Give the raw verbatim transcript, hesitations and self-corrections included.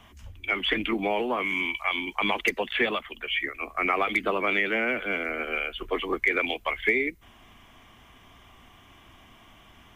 em centro molt amb, amb, amb el que pot fer la Fundació, no? En l'àmbit de l'Havanera eh, suposo que queda molt per fer.